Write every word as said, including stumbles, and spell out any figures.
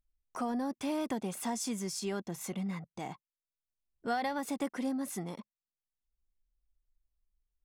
この程度で指図しようとするなんて、笑わせてくれますね。